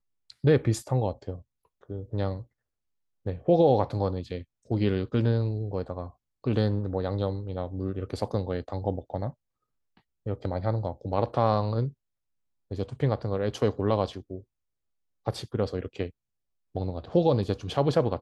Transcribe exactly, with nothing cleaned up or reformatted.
네, 비슷한 것 같아요. 그, 그냥, 네, 호거 같은 거는 이제 고기를 끓는 거에다가 끓는 뭐 양념이나 물 이렇게 섞은 거에 담궈 먹거나 이렇게 많이 하는 것 같고, 마라탕은 이제 토핑 같은 걸 애초에 골라가지고 같이 끓여서 이렇게 먹는 것 같아요. 호거는 이제 좀 샤브샤브